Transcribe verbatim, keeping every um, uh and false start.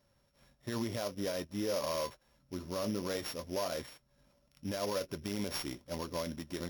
Here we have the idea of we've run the race of life. Now we're at the Bema seat, and we're going to be given